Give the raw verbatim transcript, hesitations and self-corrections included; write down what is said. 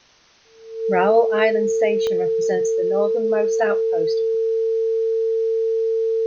Raoul Island Station represents the northernmost outpost of the